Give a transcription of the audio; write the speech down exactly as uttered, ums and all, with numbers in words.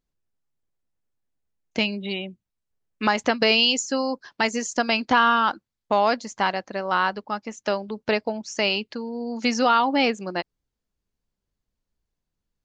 Entendi. Mas também isso, mas isso também tá, pode estar atrelado com a questão do preconceito visual mesmo, né?